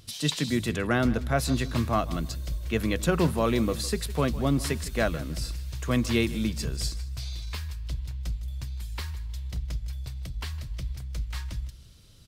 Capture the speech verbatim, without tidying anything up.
distributed around the passenger compartment, giving a total volume of six point one six gallons, twenty-eight liters.